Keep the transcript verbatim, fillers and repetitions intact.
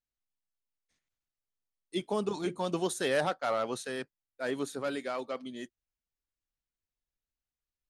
E quando, e quando você erra, cara, você aí você vai ligar o gabinete.